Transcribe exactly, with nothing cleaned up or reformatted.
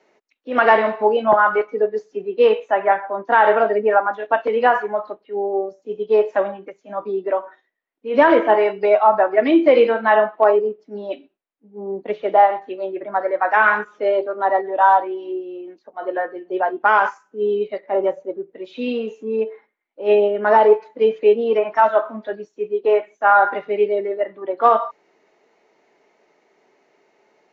chi magari un pochino ha avvertito più stitichezza, chi al contrario, però devo dire la maggior parte dei casi molto più stitichezza, quindi intestino pigro. L'ideale sarebbe, vabbè, ovviamente ritornare un po' ai ritmi mh, precedenti, quindi prima delle vacanze, tornare agli orari, insomma, della- del- dei vari pasti, cercare di essere più precisi e magari preferire, in caso appunto di stitichezza, preferire le verdure cotte